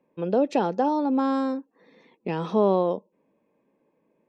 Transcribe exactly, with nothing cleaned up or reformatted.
我们都找到了吗？然后